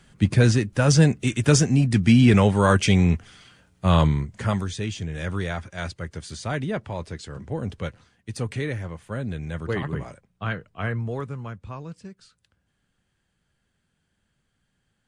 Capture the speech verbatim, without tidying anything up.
because it doesn't it doesn't need to be an overarching um, conversation in every af- aspect of society. Yeah, politics are important, but it's okay to have a friend and never wait, talk wait. about it. I I'm more than my politics?